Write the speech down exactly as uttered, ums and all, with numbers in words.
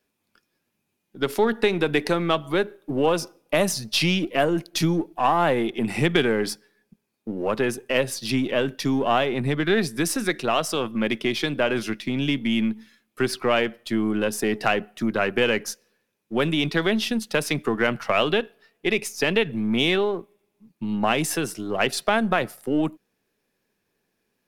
The fourth thing that they came up with was S G L two I inhibitors. What is S G L two I inhibitors? This is a class of medication that is routinely being prescribed to, let's say, type two diabetics. When the interventions testing program trialed it, it extended male mice's lifespan by four